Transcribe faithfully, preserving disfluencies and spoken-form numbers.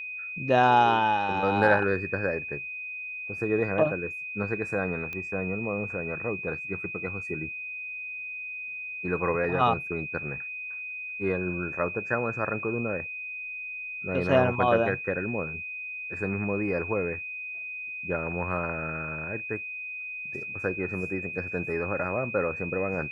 El modem de las Da. lucecitas de AirTag. Entonces yo dije, Oh, métales, no sé qué se dañó, no sé si se dañó el modem o se dañó el router, así que fui para que José y lo probé allá ajá, con su internet. Y el router chamo, eso arrancó de una vez. No, ahí ese nos es el dimos cuenta modem. que, que era el modem. Ese mismo día, el jueves, llamamos a AirTag. Pues hay que siempre te dicen que setenta y dos horas van, pero siempre van antes.